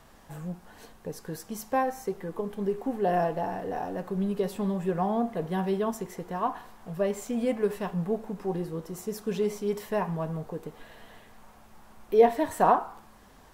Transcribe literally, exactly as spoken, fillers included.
vous. Parce que ce qui se passe, c'est que quand on découvre la, la, la, la communication non violente, la bienveillance, et cetera, on va essayer de le faire beaucoup pour les autres. Et c'est ce que j'ai essayé de faire, moi, de mon côté. Et à faire ça,